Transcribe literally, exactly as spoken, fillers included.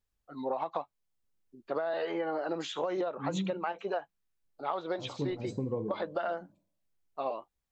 المراهقه. انت بقى ايه، انا انا مش صغير محدش يتكلم مم. معايا كده، انا عاوز ابين عايز تكون عايز شخصيتي. تكون راجل. واحد بقى اه